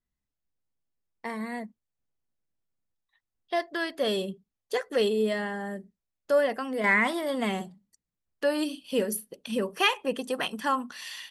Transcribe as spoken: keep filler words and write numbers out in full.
À, theo tôi thì chắc vì à, tôi là con gái cho nên là tôi hiểu hiểu khác về cái chữ bạn thân.